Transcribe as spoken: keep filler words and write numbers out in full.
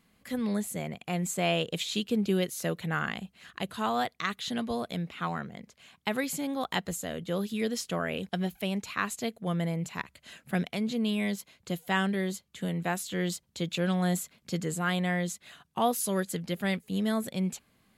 can listen and say, if she can do it, so can I. I call it actionable empowerment. Every single episode, you'll hear the story of a fantastic woman in tech, from engineers to founders to investors to journalists to designers, all sorts of different females in tech